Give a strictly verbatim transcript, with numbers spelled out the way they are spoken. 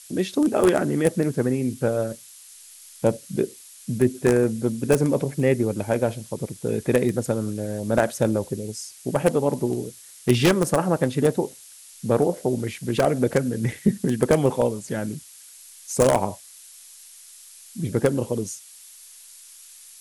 مش طويل قوي يعني مية واتنين وتمانين. ف ف ب- بت... ب... لازم بقى تروح نادي ولا حاجة عشان خاطر ت- تلاقي مثلا ملاعب سلة وكده. بس وبحب برضو الجيم صراحة، ما كانش ليا تقل، بروح ومش مش عارف بكمل مش بكمل خالص يعني الصراحة، مش بكمل خالص.